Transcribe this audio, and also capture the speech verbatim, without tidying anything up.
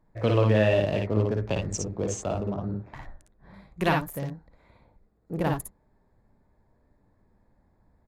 È quello che è quello che penso in questa domanda. Grazie, grazie.